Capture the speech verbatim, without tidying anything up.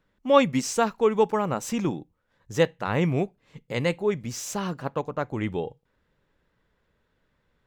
মই বিশ্বাস কৰিব পৰা নাছিলো যে তাই মোক এনেকৈ বিশ্বাসঘাতকতা কৰিব।